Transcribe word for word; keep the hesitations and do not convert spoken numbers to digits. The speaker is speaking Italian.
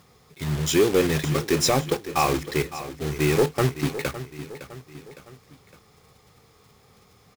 Il museo venne ribattezzato Alte, ovvero antica.